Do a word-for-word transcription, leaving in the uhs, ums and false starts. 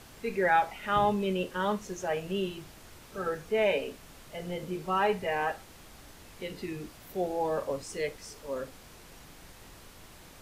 figure out how many ounces I need per day, and then divide that into four or six or